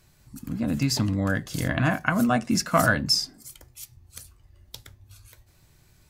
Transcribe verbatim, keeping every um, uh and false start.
we got to do some work here. And I, I would like these cards.